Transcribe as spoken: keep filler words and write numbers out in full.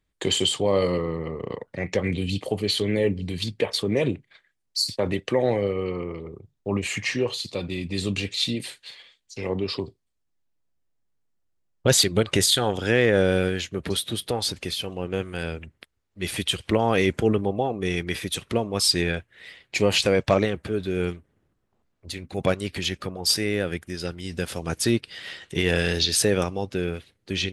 que ce soit euh, en termes de vie professionnelle ou de vie personnelle. Si tu as des plans euh, pour le futur, si tu as des, des objectifs, ce genre de choses. Ouais, c'est une bonne question. En vrai, euh, je me pose tout ce temps cette question moi-même, euh, mes futurs plans. Et pour le moment, mes, mes futurs plans, moi, c'est, euh, tu vois, je t'avais parlé un peu de d'une compagnie que j'ai commencé avec des amis d'informatique et euh, j'essaie vraiment de, de